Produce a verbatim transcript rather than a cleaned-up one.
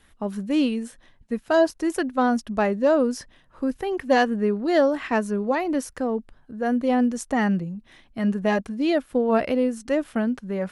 Of these, the first is advanced by those who think that the will has a wider scope than the understanding, and that therefore it is different therefrom